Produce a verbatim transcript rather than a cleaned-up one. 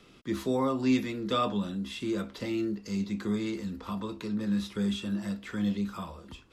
Before leaving Dublin, she obtained a degree in public administration at Trinity College.